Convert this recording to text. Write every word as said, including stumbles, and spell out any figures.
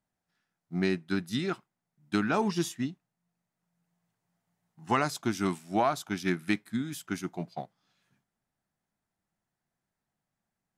mais de dire, de là où je suis, voilà ce que je vois, ce que j'ai vécu, ce que je comprends.